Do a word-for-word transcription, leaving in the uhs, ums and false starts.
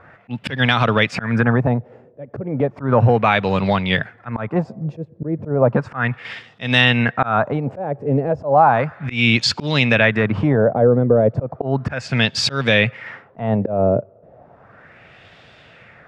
figuring out how to write sermons and everything, that couldn't get through the whole Bible in one year. I'm like, it's just read through, like, it's fine. And then, uh, in fact, in S L I, the schooling that I did here, I remember I took Old Testament survey, and uh,